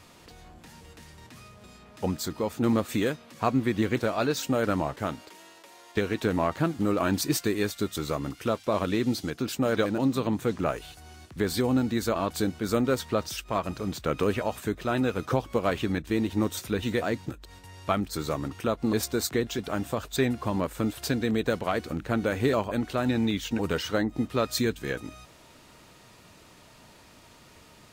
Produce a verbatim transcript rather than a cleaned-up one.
Umzug auf Nummer vier, haben wir die Ritter Alles Schneider Markant. Der Ritter Markant null eins ist der erste zusammenklappbare Lebensmittelschneider in unserem Vergleich. Versionen dieser Art sind besonders platzsparend und dadurch auch für kleinere Kochbereiche mit wenig Nutzfläche geeignet. Beim Zusammenklappen ist das Gadget einfach zehn Komma fünf Zentimeter breit und kann daher auch in kleinen Nischen oder Schränken platziert werden.